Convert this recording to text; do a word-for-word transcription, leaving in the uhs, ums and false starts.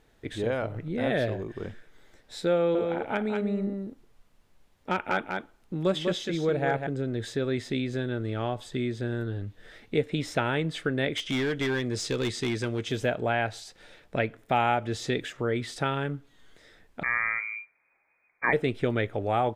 Yeah, yeah, absolutely. So uh, I mean, I mean, I, I, I let's, let's just see what happens ha- in the silly season and the off season, and if he signs for next year during the silly season, which is that last like five to six race time, I think he'll make a wild